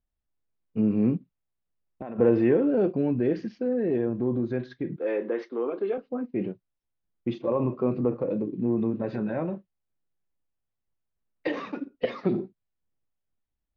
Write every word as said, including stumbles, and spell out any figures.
Uhum. Ah, no Brasil, eh, com um desses, eh, eu dou duzentos, qui- eh, dez quilômetros já foi, filho. Pistola no canto da, ca- do, no, no- na janela.